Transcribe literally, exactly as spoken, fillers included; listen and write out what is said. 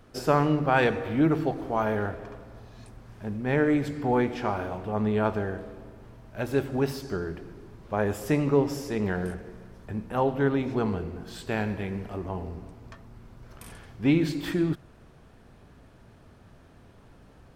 sung by a beautiful choir, and Mary's boy child on the other, as if whispered by a single singer, an elderly woman standing alone. These two